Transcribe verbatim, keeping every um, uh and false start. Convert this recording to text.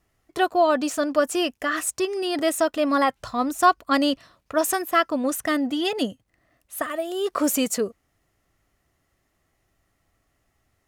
चलचित्रको अडिसनपछि कास्टिङ निर्देशकले मलाई थम्स अप अनि प्रशंसाको मुस्कान दिए नि। साह्रै खुसी छु।